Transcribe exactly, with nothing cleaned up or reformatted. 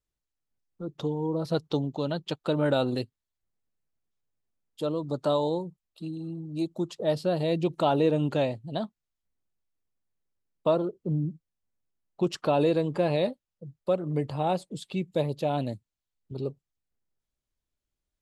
तो थोड़ा सा तुमको ना चक्कर में डाल दे। चलो बताओ कि ये कुछ ऐसा है जो काले रंग का है है ना। पर म, कुछ काले रंग का है, पर मिठास उसकी पहचान है। मतलब